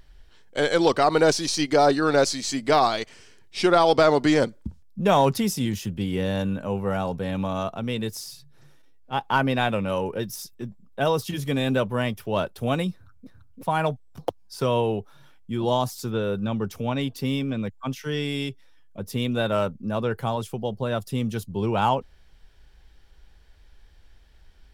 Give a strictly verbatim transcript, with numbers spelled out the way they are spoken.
And, and look, I'm an S E C guy. You're an S E C guy. Should Alabama be in? No, T C U should be in over Alabama. I mean, it's, I, I mean, I don't know. It's it, L S U is going to end up ranked, what, twenty final? So you lost to the number twenty team in the country, a team that uh, another college football playoff team just blew out.